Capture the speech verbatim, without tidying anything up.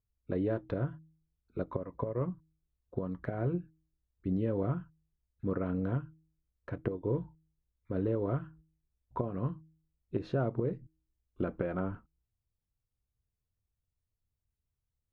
layata, lakotokoto, kwon kal, pinyewa, muranga, katogo, malewa, okono, icabwe, lapena.